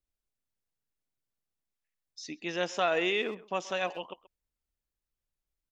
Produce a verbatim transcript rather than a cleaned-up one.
Se quiser sair, eu posso sair a qualquer